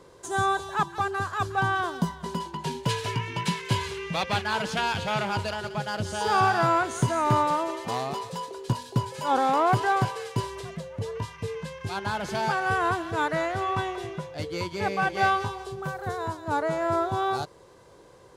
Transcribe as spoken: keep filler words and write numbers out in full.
Sot apana abang Bapak Narsa, sor haturan Bapak Narsa. Soroso. Oh. Sorodot. Pak Narsa. Malah ngarewe. Eh jeje. Kepadang marah ngarewe.